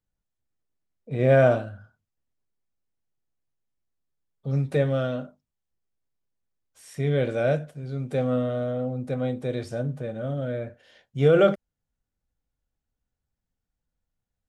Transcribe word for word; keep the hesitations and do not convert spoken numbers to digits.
Ya, un tema, sí, ¿verdad? Es un tema, un tema interesante, ¿no? Eh, yo lo